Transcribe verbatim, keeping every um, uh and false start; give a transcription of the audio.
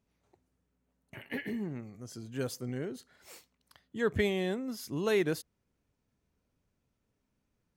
This is just the news. Europeans' latest